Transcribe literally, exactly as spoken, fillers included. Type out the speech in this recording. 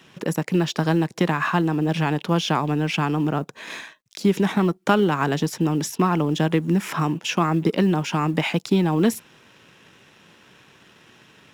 إذا كنا اشتغلنا كتير على حالنا ما نرجع نتوجع أو ما نرجع نمرض. كيف نحن نتطلع على جسمنا ونسمع له ونجرب نفهم شو عم بيقلنا وشو عم بيحكينا ونس